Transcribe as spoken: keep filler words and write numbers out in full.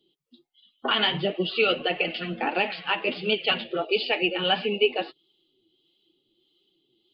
En execució d'aquests encàrrecs, aquests mitjans propis seguiran les indicacions